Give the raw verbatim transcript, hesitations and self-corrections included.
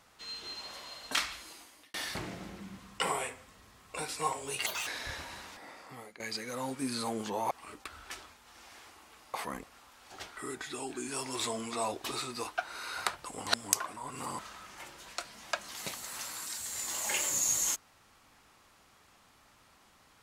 Alright, that's not leaking. Alright guys, I got all these zones off. Frank, purged all these other zones out. This is the, the one I'm working on now.